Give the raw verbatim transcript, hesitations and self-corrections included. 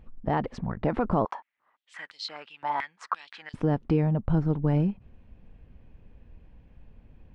"That is more difficult," said the Shaggy Man, scratching his left ear in a puzzled way.